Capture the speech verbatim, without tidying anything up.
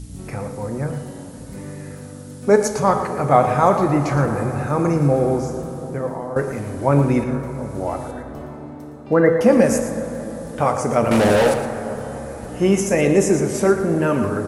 California. Let's talk about how to determine how many moles there are in one liter of water. When a chemist talks about a mole, he's saying this is a certain number